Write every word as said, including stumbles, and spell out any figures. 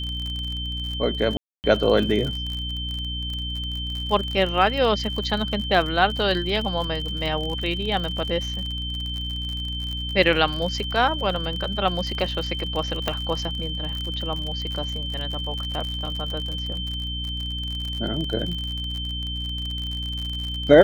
Porque publica todo el día. Porque radio, o sea, escuchando gente hablar todo el día, como me, me aburriría, me parece. Pero la música, bueno, me encanta la música, yo sé que puedo hacer otras cosas mientras escucho la música sin tener tampoco que estar prestando tanta atención. Ah, ok. Pero